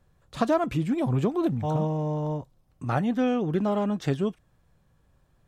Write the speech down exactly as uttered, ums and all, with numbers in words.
차지하는 비중이 어느 정도 됩니까? 어, 많이들 우리나라는 제조업